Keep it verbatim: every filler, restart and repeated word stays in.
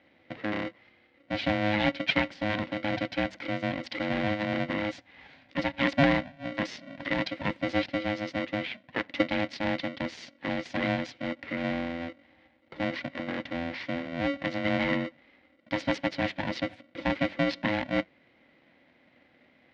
Okay. Wahrscheinlich halt die Tracks oder von Identitätskrisen als Training ist. Also erstmal, was relativ offensichtlich ist, ist natürlich up-to-date sollte das aussehen, was wir per Branchenbewertung führen. Also wenn man das, was wir zum Beispiel aus dem Profifußball hatten,